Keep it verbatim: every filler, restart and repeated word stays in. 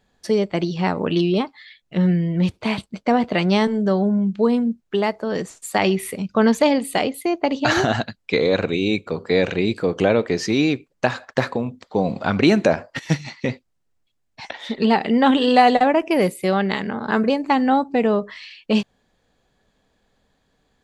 Soy de Tarija, Bolivia. Em, me está- estaba extrañando un buen plato de saice. ¿Conoces el saice tarijeño? Qué rico, qué rico, claro que sí. ¿Estás, estás con, con hambrienta? La, no, la, la verdad que deseona, ¿no? Hambrienta no, pero